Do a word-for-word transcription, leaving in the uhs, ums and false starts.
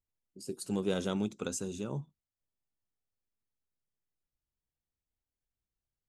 Você costuma viajar muito para essa região?